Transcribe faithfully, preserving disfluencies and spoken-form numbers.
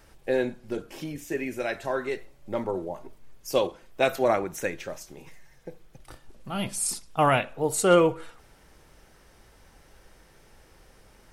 and the key cities that I target, number one. So that's what I would say, trust me. Nice. All right. Well, so